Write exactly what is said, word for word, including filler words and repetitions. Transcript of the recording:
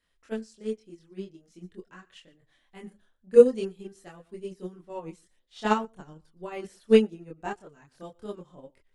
translate his readings into action, and, goading himself with his own voice, shout out while swinging a battle axe or tomahawk,